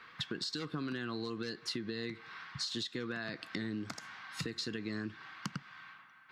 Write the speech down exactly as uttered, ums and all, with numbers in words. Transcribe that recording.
but it's still coming in a little bit too big. Let's just go back and fix it again.